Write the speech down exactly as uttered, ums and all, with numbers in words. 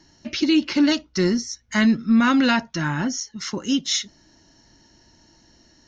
Deputy collectors and mamlatdars for each